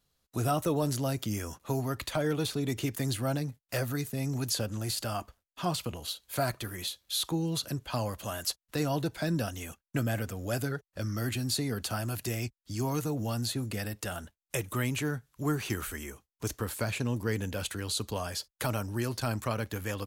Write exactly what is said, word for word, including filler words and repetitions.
Without the ones like you, who work tirelessly to keep things running, everything would suddenly stop. Hospitals, factories, schools, and power plants, they all depend on you. No matter the weather, emergency, or time of day, you're the ones who get it done. At Grainger, we're here for you. With professional-grade industrial supplies, count on real-time product availability